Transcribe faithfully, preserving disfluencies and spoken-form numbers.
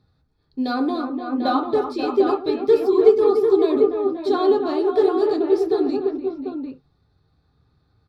నాన్నా, డాక్టర్ చేతిలో పెద్ద సూదితో వస్తున్నాడు. చాలా భయంకరంగా కనిపిస్తోంది.